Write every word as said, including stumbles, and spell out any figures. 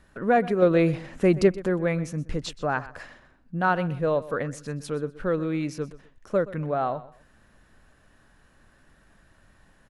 Regularly, they dipped their wings in pitch black. Notting Hill, for instance, or the purlieus of Clerkenwell.